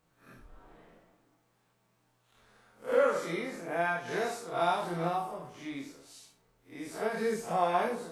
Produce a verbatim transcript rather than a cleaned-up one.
Pharisees had just about enough of Jesus. He spent his time